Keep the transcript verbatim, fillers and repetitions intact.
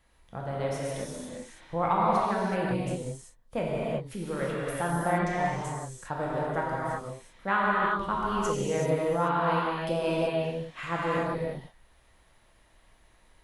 Although their sisters, who are almost young maidens, thin, feverish, with sunburnt heads, covered with freckles, round poppies and ears dry, gay, haggard,